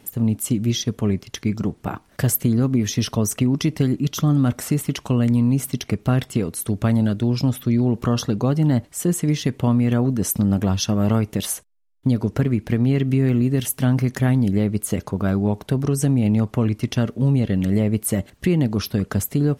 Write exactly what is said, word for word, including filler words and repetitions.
predstavnici više političkih grupa. Castillo, bivši školski učitelj i član marksističko-lenjinističke partije od stupanja na dužnost u julu prošle godine, sve se više pomjera udesno, naglašava Reuters. Njegov prvi premijer bio je lider stranke krajnje ljevice, koga je u oktobru zamijenio političar umjerene ljevice, prije nego što je Castillo